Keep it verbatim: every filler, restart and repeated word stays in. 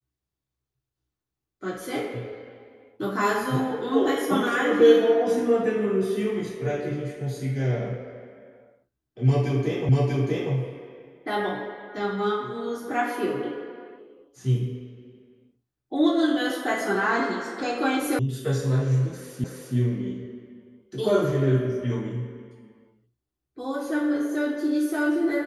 Pode ser? No caso, um Bom, vamos manter personagem vamos se manter no nos filmes para que a gente consiga manter o tema manter o tema? tá bom, então vamos pra filme. Sim, Um dos meus personagens quer conhecer um dos personagens do fi filme. Qual é o isso. gênero do filme? Poxa, mas se eu te disser o gênero